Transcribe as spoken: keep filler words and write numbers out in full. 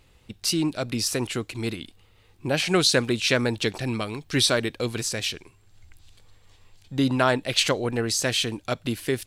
eighteenth of the Central Committee. National Assembly Chairman Trần Thanh Mẫn presided over the session. The ninth extraordinary session of the fifth